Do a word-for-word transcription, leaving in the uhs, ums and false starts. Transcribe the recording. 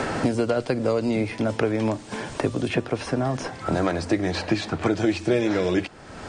je zadatak da od njih napravimo te buduće profesionalce. A nema, ne stigneš ti što pored ovih treninga ovoliki.